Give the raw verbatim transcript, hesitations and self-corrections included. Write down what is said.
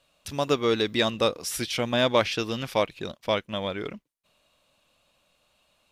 hayatıma da böyle bir anda sıçramaya başladığını fark, farkına varıyorum.